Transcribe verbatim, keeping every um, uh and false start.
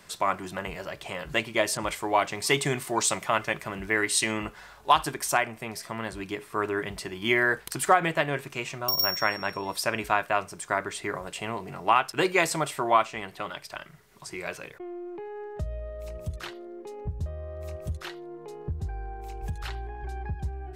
respond to as many as I can. Thank you guys so much for watching. Stay tuned for some content coming very soon. Lots of exciting things coming as we get further into the year. Subscribe and hit that notification bell as I'm trying to hit my goal of seventy-five thousand subscribers here on the channel. It'll mean a lot. So thank you guys so much for watching. Until next time, I'll see you guys later.